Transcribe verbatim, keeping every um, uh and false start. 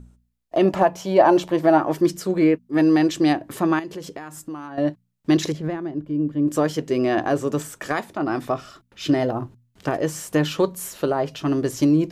Empathie anspricht, wenn er auf mich zugeht, wenn ein Mensch mir vermeintlich erstmal menschliche Wärme entgegenbringt, solche Dinge. Also das greift dann einfach schneller. Da ist der Schutz vielleicht schon ein bisschen niedrig.